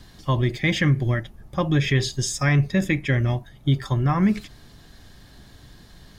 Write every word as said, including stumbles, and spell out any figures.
Publication Board publishes the scientific journal "Economic